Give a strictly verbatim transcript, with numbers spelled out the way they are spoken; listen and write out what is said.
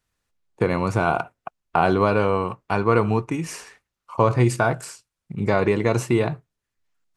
Tenemos a Álvaro, Álvaro Mutis, Jorge Isaacs, Gabriel García,